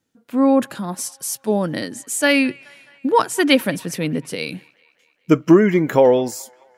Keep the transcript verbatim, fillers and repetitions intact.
broadcast spawners. So what's the difference between the two? The brooding corals